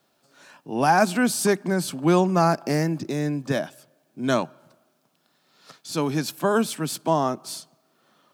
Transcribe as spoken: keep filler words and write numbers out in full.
Lazarus' sickness will not end in death. No. So his first response